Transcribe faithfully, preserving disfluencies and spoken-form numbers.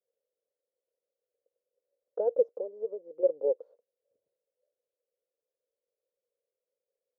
как использовать sberbox